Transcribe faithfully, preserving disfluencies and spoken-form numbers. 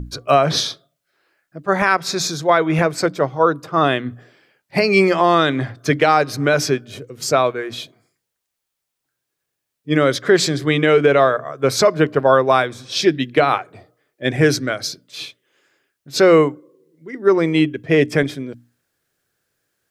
us. And perhaps this is why we have such a hard time hanging on to God's message of salvation. You know, as Christians, we know that our the subject of our lives should be God and His message. So we really need to pay attention to